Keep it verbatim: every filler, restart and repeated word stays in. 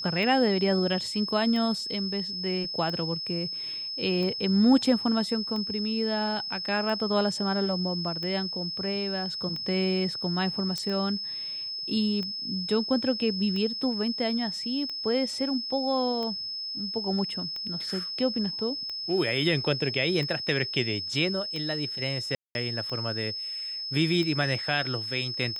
carrera debería durar cinco años en vez de cuatro, porque eh, es mucha información comprimida. A cada rato, todas las semanas los bombardean con pruebas, con test, con más información. Y yo encuentro que vivir tus veinte años así puede ser un poco, un poco mucho. No sé, ¿qué opinas tú? Uy, ahí yo encuentro que ahí entraste, pero es que de lleno en la diferencia en la forma de vivir y manejar los veinte